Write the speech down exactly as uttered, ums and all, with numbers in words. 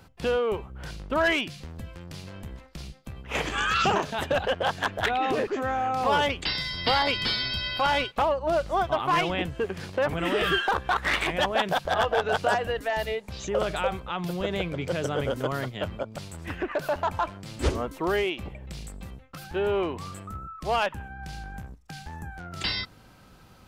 two, three! Go, Crow! Fight! Fight! Fight! Oh, look, look, the oh, fight! I'm gonna win. I'm gonna win. I'm gonna win. Oh, there's a size advantage. See, look, I'm I'm winning because I'm ignoring him. On three, two, one.